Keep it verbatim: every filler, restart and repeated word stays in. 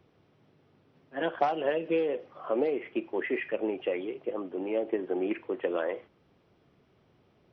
मेरा ख्याल है कि हमें इसकी कोशिश करनी चाहिए कि हम दुनिया के ज़मीर को जगाएं